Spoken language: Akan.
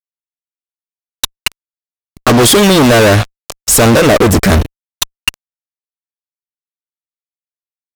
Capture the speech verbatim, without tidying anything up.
Abosom nyinara, Sanda na odikan.